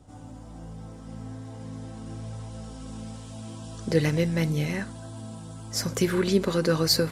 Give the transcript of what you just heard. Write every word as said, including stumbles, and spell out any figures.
De la même manière, sentez-vous libre de recevoir